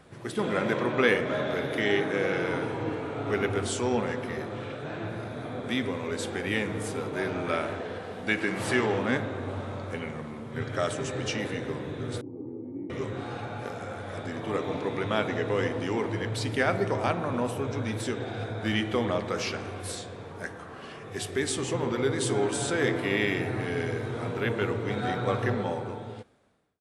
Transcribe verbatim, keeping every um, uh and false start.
Questo è un grande problema, perché eh, quelle persone che vivono l'esperienza della detenzione, e nel, nel caso specifico eh, addirittura con problematiche poi di ordine psichiatrico, hanno a nostro giudizio diritto a un'altra chance. Ecco. E spesso sono delle risorse che eh, andrebbero quindi in qualche modo